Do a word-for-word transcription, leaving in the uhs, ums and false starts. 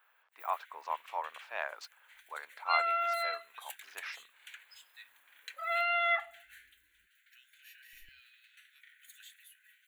The articles on foreign affairs were entirely his own composition.